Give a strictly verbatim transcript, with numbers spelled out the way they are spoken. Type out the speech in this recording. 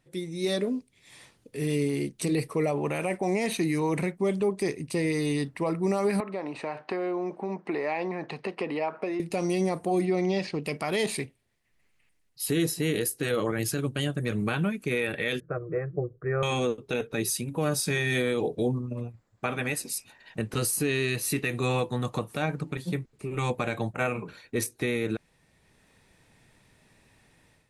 pidieron eh, que les colaborara con eso. Yo recuerdo que, que tú alguna vez organizaste un cumpleaños, entonces te quería pedir también apoyo en eso, ¿te parece? Sí, sí, este, organicé el cumpleaños de mi hermano y que él también cumplió treinta y cinco hace un par de meses. Entonces, sí tengo unos contactos, por ejemplo, para comprar este